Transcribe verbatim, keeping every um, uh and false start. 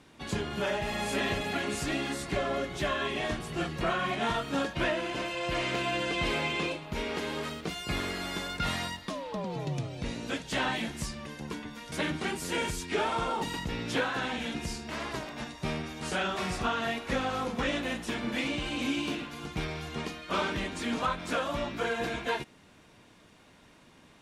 To play San Francisco Giants, the pride of the Bay. The Giants, San Francisco Giants. Sounds like a winner to me. On into October.